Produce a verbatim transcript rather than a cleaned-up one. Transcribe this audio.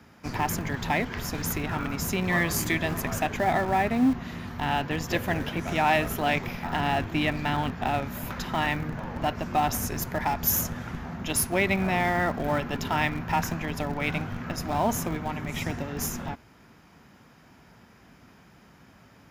passenger type, so to see how many seniors, students, et cetera are riding. Uh, there's different K P Is like uh, the amount of time that the bus is perhaps just waiting there, or the time passengers are waiting as well. So we want to make sure those uh,